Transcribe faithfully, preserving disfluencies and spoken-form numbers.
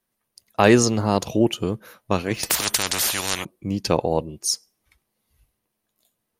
Eisenhart Rothe war Rechtsritter des Johanniterordens.